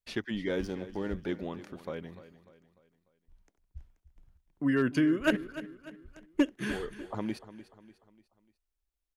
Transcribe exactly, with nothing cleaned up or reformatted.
Ship are you guys in? We're in a big one for fighting. We are too. How many? How many? How many?